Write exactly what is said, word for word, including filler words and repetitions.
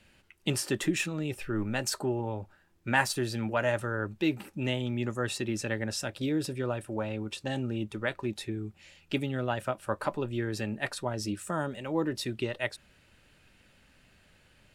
institutionally through med school, masters in whatever, big name universities that are going to suck years of your life away, which then lead directly to giving your life up for a couple of years in X Y Z firm in order to get X.